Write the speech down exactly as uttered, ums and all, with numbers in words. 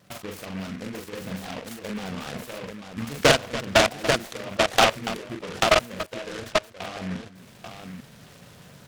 with someone in this business out in my mind. So you just got to think about, you got to think about how can you get people to talk to you better. Um, um,